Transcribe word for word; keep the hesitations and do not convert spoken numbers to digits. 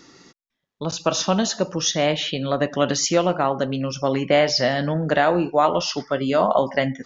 Les persones que posseeixin la declaració legal de minusvalidesa en un grau igual o superior al trenta-tres.